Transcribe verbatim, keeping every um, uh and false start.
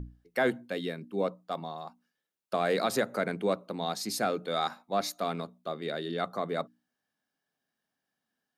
käyttäjien tuottamaa tai asiakkaiden tuottamaa sisältöä vastaanottavia ja jakavia